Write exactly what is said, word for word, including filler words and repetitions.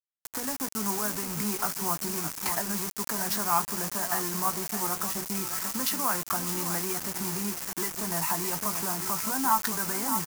ثلاثة نواب بأصواتهم. المجلس كان شرع الثلاثاء الماضي في مناقشة مشروع قانون المالية التكميلي للسنة الحالية فصلا فصلا عقب بيان